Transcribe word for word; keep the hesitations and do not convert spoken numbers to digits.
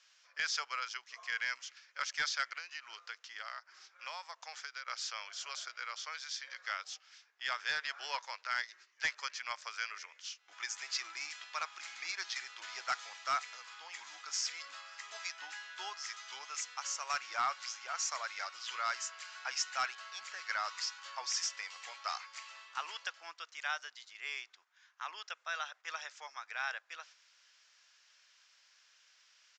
Esse é o Brasil que queremos. Eu acho que essa é a grande luta, que a nova confederação e suas federações e sindicatos e a velha e boa CONTAG tem que continuar fazendo juntos. O presidente eleito para a primeira diretoria da CONTAG, Antônio Lucas Filho, convidou todos e todas, assalariados e assalariadas rurais, a estarem integrados ao sistema CONTAG. A luta contra a tirada de direito, a luta pela, pela reforma agrária, pela